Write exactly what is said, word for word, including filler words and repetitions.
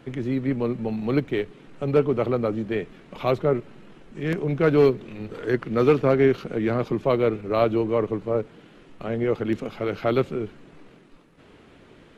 किसी भी मुल्क के अंदर को दखल अंदाजी दें। ख़ासकर ये उनका जो एक नज़र था कि यहाँ खलीफा अगर राज होगा और खलीफा आएंगे और खलीफा खिलाफत